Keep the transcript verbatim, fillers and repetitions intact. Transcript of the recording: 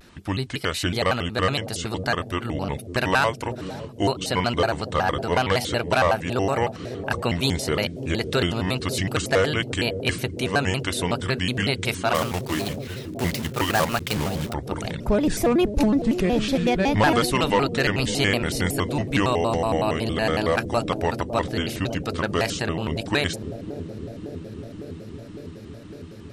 di politica sceglieranno liberamente se votare per l'uno o per l'altro, o se non andare a votare dovranno essere bravi loro a convincere gli elettori del Movimento cinque Stelle che effettivamente sono credibili e che faranno quei punti di programma che noi gli proporremo. Quali sono i punti che sceglierete? Ma adesso lo valuteremo insieme, senza dubbio la raccolta porta a porta dei rifiuti potrebbe essere uno di questi.